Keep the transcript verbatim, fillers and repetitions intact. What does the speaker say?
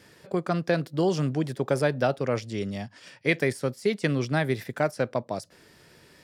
Такой контент должен будет указать дату рождения. Этой соцсети нужна верификация по паспорту.